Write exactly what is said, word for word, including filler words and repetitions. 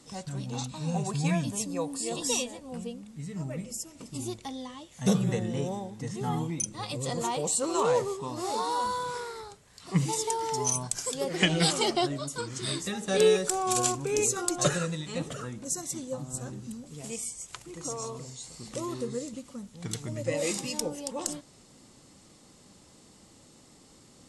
Petrified. Over here, the yolks. Is it, is it moving? Is it moving? Is it alive? I think the leg just now. Huh? It's alive? Of course alive. Hello. Little Cyrus. This one, this one's a young son. Yes. Oh, the very big one. Very big, of course.